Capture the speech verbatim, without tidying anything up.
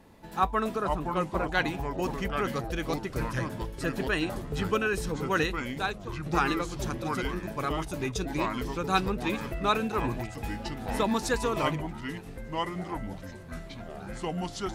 आपणकर संकल्पर गाड़ी बहुत क्षिप्र गति गति करें जीवन में सब दायित्व आने छात्र छात्री को परामर्श देते प्रधानमंत्री नरेंद्र मोदी समस्या से लड़ी